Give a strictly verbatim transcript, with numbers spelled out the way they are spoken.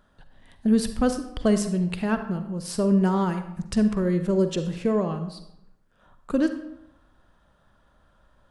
and whose present place of encampment was so nigh a temporary village of the Hurons. Could it